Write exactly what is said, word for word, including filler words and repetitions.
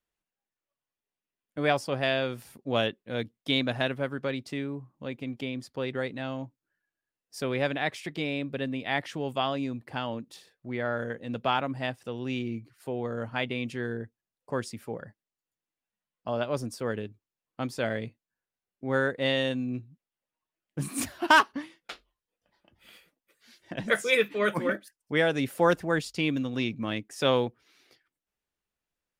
And we also have, what, a game ahead of everybody, too, like in games played right now. So we have an extra game, but in the actual volume count, we are in the bottom half of the league for High Danger Corsi four. Oh, that wasn't sorted. I'm sorry. We're in... Are we the fourth worst? We are the fourth worst team in the league, Mike. So